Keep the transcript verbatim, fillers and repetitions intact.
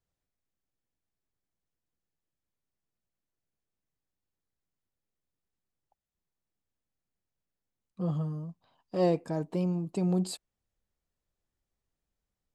Aham. É, cara, tem, tem muitos.